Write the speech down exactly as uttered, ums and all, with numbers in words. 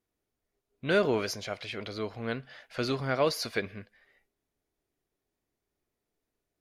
Neurowissenschaftliche Untersuchungen versuchen herauszufinden